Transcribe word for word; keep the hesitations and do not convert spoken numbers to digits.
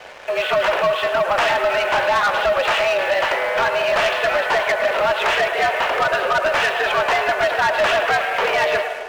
Brothers, mothers, sisters, within the versace liver, we have